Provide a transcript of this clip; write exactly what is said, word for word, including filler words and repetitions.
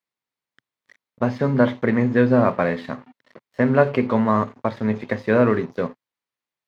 Va ser un dels primers déus a aparèixer, sembla que com a personificació de l'horitzó.